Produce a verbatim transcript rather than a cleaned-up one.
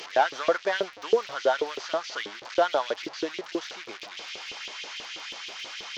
या जोडप्यान दोन हजार वर्सां संयुक्ता नांवाची चली पोसती घेतली.